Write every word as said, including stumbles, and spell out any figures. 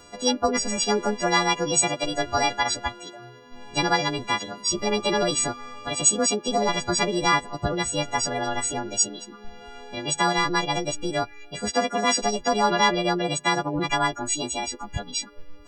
A tiempo una sucesión controlada que hubiese retenido el poder para su partido. Ya no vale lamentarlo, simplemente no lo hizo por excesivo sentido de la responsabilidad o por una cierta sobrevaloración de sí mismo. Pero en esta hora amarga del despido, es justo recordar su trayectoria honorable de hombre de Estado con una cabal conciencia de su compromiso.